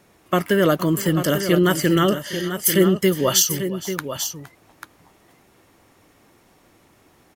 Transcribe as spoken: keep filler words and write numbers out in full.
parte de la Concentración Nacional Frente Guasú.